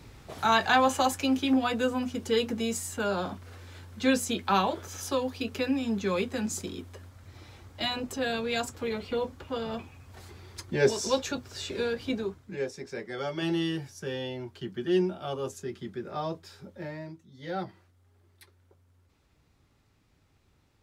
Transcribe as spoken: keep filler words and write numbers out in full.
I, I was asking him why doesn't he take this uh, jersey out so he can enjoy it and see it. And uh, we ask for your help. Uh, yes. What, what should sh uh, he do? Yes, exactly. There are many saying keep it in, others say keep it out, and yeah.